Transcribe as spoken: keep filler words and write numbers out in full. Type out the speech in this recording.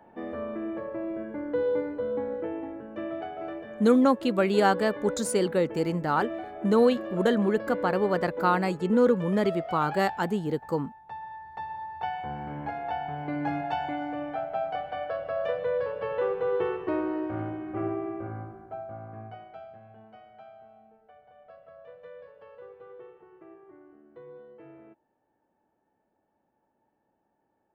நுண்ணோக்கி வழியாக புற்று செல்கள் தெரிந்தால், நோய் உடல் முழுக்க பரவுவதற்கான இன்னொரு முன்னறிவிப்பாக அது இருக்கும்.